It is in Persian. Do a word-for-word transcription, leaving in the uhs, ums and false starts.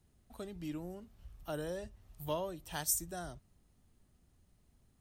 کنی بیرون؟ آره، وای ترسیدم.